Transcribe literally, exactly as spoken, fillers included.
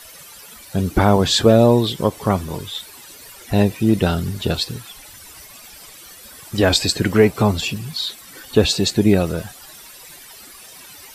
When power swells or crumbles, have you done justice? Justice to the great conscience, justice to the other,